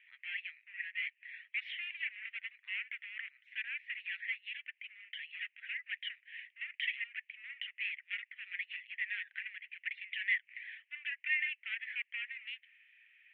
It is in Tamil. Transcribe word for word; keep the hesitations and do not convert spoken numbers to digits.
அபாயம் உள்ளது. ஆஸ்திரேலியா முழுவதும் ஆண்டுதோறும் சராசரியாக இருபத்தி மூன்று இறப்புகள் மற்றும் நூற்றி எண்பத்தி மூன்று பேர் மருத்துவமனையில் இதனால் அனுமதிக்கப்படுகின்றனர். உங்கள் பிள்ளை பாதுகாப்பான நீ